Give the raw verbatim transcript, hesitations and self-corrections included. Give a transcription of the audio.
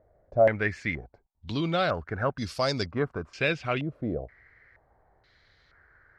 time they see it. Blue Nile can help you find the gift that says how you feel.